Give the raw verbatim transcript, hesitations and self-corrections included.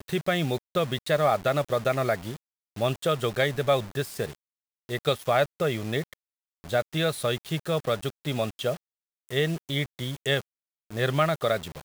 ଏଥିପାଇଁ ମୁକ୍ତ ବିଚାର ଆଦାନ ପ୍ରଦାନ ଲାଗି ମଞ୍ଚ ଯୋଗାଇ ଦେବା ଉଦ୍ଦେଶ୍ୟରେ ଏକ ସ୍ୱାୟତ୍ତ ୟୁନିଟ୍, ଜାତୀୟ ଶୈକ୍ଷିକ ପ୍ରଯୁକ୍ତି ମଞ୍ଚ ଏନ୍ ଇ ଟି ଏଫ୍ ନିର୍ମାଣ କରାଯିବ ।